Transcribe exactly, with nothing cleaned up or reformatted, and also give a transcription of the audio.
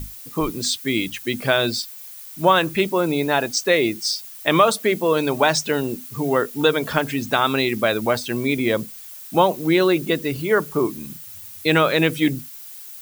Putin's speech because, one, people in the United States and most people in the Western who are, live in countries dominated by the Western media won't really get to hear Putin. You know, and if you